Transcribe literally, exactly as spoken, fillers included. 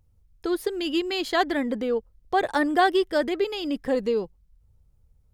तुस मिगी म्हेशा द्रंडदे ओ पर अनघा गी कदें बी नेईं निक्खरदे ओ।